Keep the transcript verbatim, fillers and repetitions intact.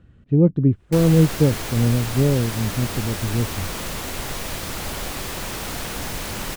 She looked to be firmly fixed and in a very uncomfortable position.